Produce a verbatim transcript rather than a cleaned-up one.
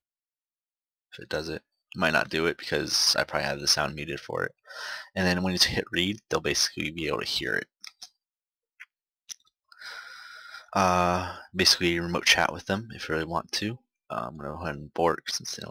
if it does it. It might not do it because I probably have the sound muted for it. And then when you hit read, they'll basically be able to hear it. Uh, basically remote chat with them if you really want to. Uh, I'm going to go ahead and board since they don't